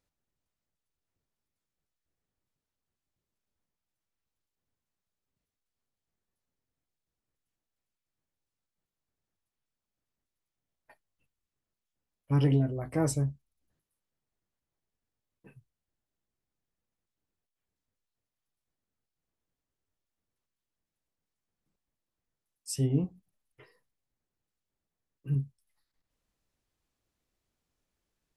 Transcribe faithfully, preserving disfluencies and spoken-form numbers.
Arreglar la casa. Sí.